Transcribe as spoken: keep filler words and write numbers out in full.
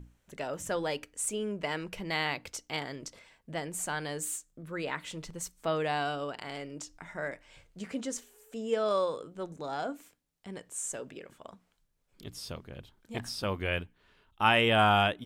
ago. So like seeing them connect, and then Sana's reaction to this photo, and her, you can just feel the love, and it's so beautiful. It's so good. Yeah. It's so good. I uh